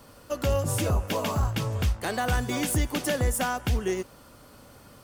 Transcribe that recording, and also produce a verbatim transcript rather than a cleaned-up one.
Sio poa, kanda la ndizi kuteleza kule.